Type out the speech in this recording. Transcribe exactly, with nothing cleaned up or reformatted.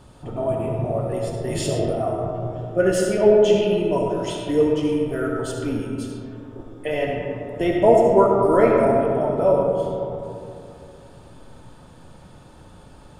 don't know anymore. They, they sold out. But it's the O G E motors, the O G E variable speeds. And they both work great on, on those.